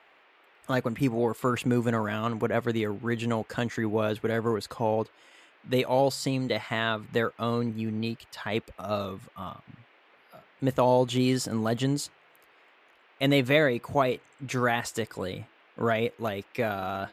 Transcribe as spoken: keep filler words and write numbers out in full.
like when people were first moving around, whatever the original country was, whatever it was called, they all seem to have their own unique type of um, mythologies and legends. And they vary quite drastically, right? Like, uh,